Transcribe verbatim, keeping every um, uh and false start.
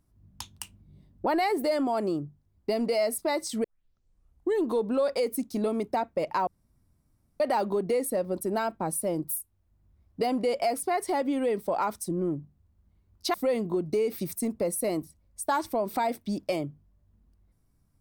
wednesday morning dem dey expect rain wind go blow eighty kilometers per hour weather go dey seventy-nine percent dem dey expect heavy rain for afternoon chance of rain go dey fifteen percent start from five p m